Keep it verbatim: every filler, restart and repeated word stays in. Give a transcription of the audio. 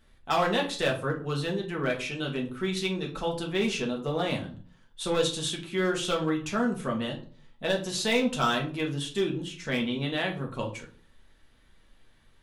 Our next effort was in the direction of increasing the cultivation of the land, so as to secure some return from it, and at the same time give the students training in agriculture.